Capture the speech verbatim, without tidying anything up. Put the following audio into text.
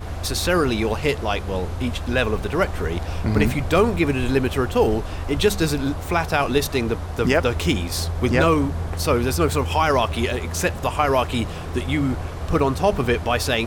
necessarily you'll hit like well each level of the directory, mm-hmm. but if you don't give it a delimiter at all, it just is flat out listing the the, yep. the keys with yep. no so there's no sort of hierarchy except the hierarchy that you put on top of it by saying